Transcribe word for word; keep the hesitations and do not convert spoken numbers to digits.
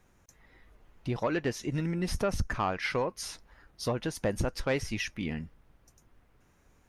Die Rolle des Innenministers Carl Schurz sollte Spencer Tracy spielen.